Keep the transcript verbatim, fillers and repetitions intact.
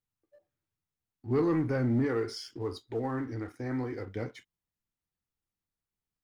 Willem van Mieris was born in a family of Dutch